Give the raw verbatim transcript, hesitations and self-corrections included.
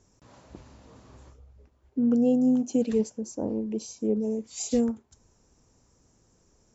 мне не интересно с вами беседовать все